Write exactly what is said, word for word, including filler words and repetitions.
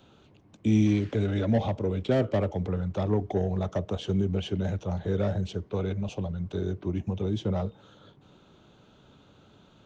y que deberíamos aprovechar para complementarlo con la captación de inversiones extranjeras en sectores no solamente de turismo tradicional,